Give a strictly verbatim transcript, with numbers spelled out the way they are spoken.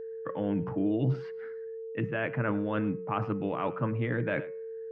own pools. Is that kind of one possible outcome here, that